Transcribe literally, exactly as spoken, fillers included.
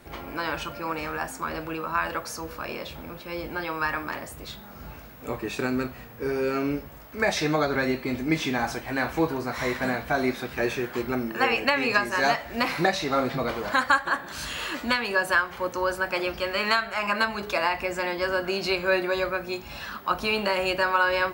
Nagyon sok jó név lesz majd a buliba, Hard Rock Sofa, ilyesmi, úgyhogy nagyon várom már ezt is. Oké, és rendben. Öm, mesélj magadról egyébként, mit csinálsz, hogyha nem fotóznak, ha éppen nem fellépsz, hogyha esetleg nem... Nem, nem igazán. Ne, ne. Mesélj valamit magadról. Nem igazán fotóznak egyébként, én nem, engem nem úgy kell elképzelni, hogy az a dé dzsé hölgy vagyok, aki, aki minden héten valamilyen